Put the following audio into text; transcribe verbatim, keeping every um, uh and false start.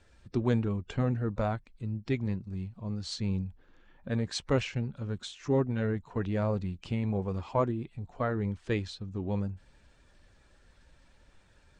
at the window turned her back indignantly on the scene. An expression of extraordinary cordiality came over the haughty, inquiring face of the woman.